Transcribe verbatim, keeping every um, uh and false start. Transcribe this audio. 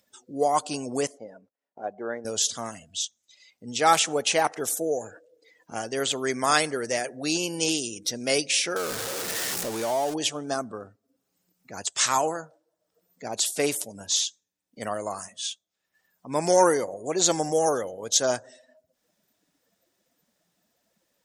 walking with him uh, during those times. In Joshua chapter four, uh, there's a reminder that we need to make sure that we always remember God's power, God's faithfulness in our lives. A memorial. What is a memorial? It's a